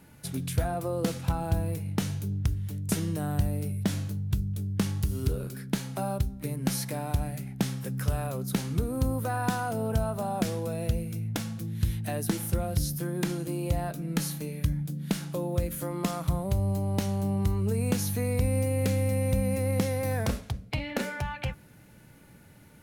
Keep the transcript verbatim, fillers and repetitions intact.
We travel up high tonight. Look up in the sky. The clouds will move out of our way as we thrust through the atmosphere, away from our homely sphere.